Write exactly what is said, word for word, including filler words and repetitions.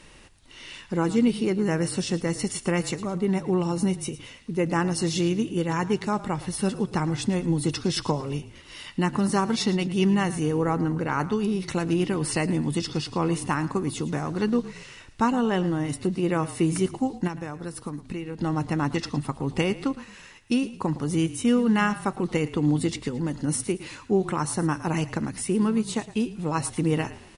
Rođen je hiljadu devetsto šezdeset treće. godine u Loznici, gde danas živi i radi kao profesor u tamošnjoj muzičkoj školi. Nakon završene gimnazije u rodnom gradu i klavira u Srednjoj muzičkoj školi Stanković u Beogradu, paralelno je studirao fiziku na Beogradskom prirodno-matematičkom fakultetu i kompoziciju na Fakultetu muzičke umetnosti u klasama Rajka Maksimovića i Vlastimira